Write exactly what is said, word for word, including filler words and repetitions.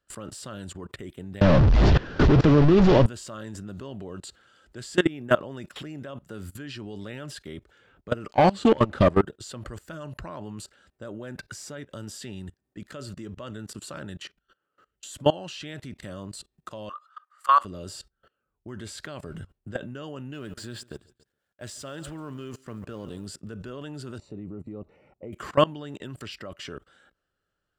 front signs were taken down. With the removal of the signs and the billboards, the city not only cleaned up the visual landscape, but it also uncovered some profound problems that went sight unseen because of the abundance of signage. Small shanty towns called favelas were discovered that no one knew existed. As signs were removed from buildings, the buildings of the city revealed a crumbling infrastructure